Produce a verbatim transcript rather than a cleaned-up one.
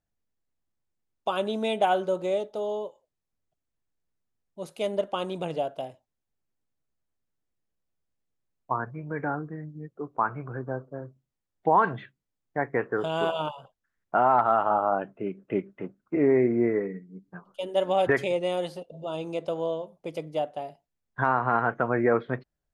पानी में डाल दोगे तो उसके अंदर पानी भर जाता है। पानी में डाल देंगे तो पानी भर जाता है। स्पॉन्ज, क्या कहते हैं उसको? हाँ, हाँ हाँ हाँ हाँ, ठीक ठीक ठीक, ये ये के अंदर बहुत देख। छेद हैं और इसे दबाएंगे तो वो पिचक जाता है। हाँ हाँ हाँ, समझ गया, उसमें